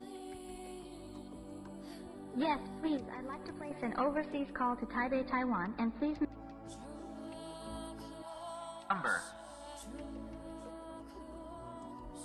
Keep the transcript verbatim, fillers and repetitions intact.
Yes, please. I'd like to place an overseas call to Taipei, Taiwan, and please... Number.